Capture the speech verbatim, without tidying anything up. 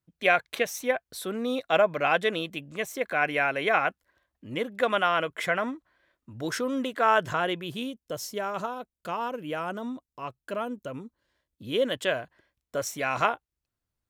इत्याख्यस्य सुन्नीअरब् राजनीतिज्ञस्य कार्यालयात् निर्गमनानुक्षणं भुशुण्डिकाधारिभिः तस्याः कार् यानम् आक्रान्तं, येन च तस्याः